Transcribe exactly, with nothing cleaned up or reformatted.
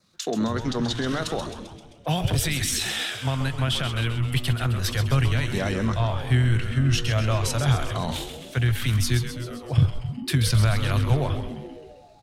två, men man vet inte om man ska göra med två. Ja, precis. Man, man känner vilken ände ska jag börja i. Jajamän. Ja, hur, hur ska jag lösa det här? Ja. För det finns ju oh, tusen vägar att gå.